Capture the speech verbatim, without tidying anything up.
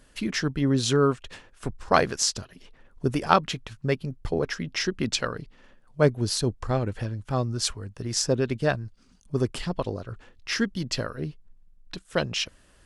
future be reserved for private study, with the object of making poetry tributary. Wegg was so proud of having found this word that he said it again, with a capital letter, tributary to friendship.